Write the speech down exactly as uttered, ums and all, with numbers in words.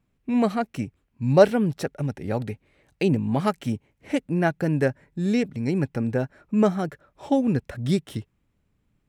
ꯃꯍꯥꯛꯀꯤ ꯃꯔꯝꯆꯠ ꯑꯃꯠꯇ ꯌꯥꯎꯗꯦ꯫ ꯑꯩꯅ ꯃꯍꯥꯛꯀꯤ ꯍꯦꯛ ꯅꯥꯀꯟꯗ ꯂꯦꯞꯂꯤꯉꯩ ꯃꯇꯝꯗ ꯃꯍꯥꯛ ꯍꯧꯅ ꯊꯒꯦꯛꯈꯤ꯫